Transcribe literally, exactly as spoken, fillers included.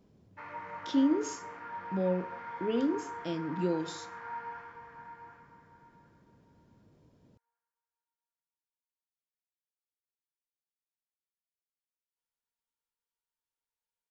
kings, moorings, and yaws.